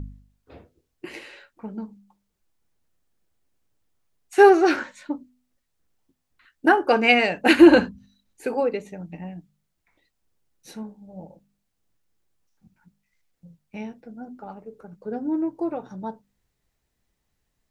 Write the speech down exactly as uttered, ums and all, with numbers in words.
この、そうそうそう。なんかね、すごいですよね。そう。え、あとなんかあるかな。子供の頃ハマっ